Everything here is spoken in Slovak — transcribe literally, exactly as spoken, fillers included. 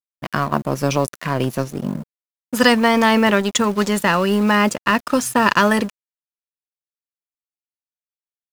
alebo zožltkali zo zimy. Zrejme najmä rodičov bude zaujímať, ako sa alergie